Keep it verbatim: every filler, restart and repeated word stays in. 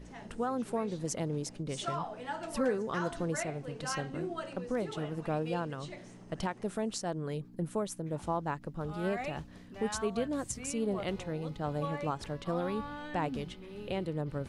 well informed of his enemy's condition, threw, on the twenty-seventh of December, a bridge over the Garigliano, attacked the French suddenly, and forced them to fall back upon Gaeta, which they did not succeed in entering until they had lost artillery, baggage, and a number of